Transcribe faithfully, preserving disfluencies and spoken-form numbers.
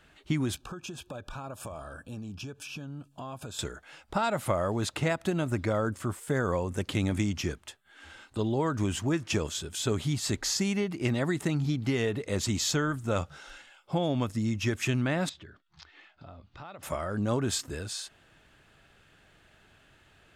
He was purchased by Potiphar, an Egyptian officer. Potiphar was captain of the guard for Pharaoh, the king of Egypt. The Lord was with Joseph, so he succeeded in everything he did as he served the home of the Egyptian master. Uh, Potiphar noticed this